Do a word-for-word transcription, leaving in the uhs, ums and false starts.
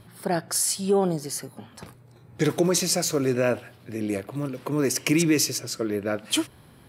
fracciones de segundo. Pero ¿cómo es esa soledad, Delia? ¿Cómo, cómo describes esa soledad? Yo